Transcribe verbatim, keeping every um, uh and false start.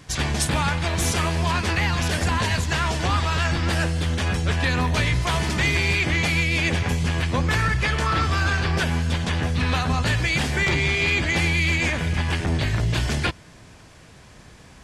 Sparkle someone else's eyes now, woman. Get away from me, American woman. Mama, let me be.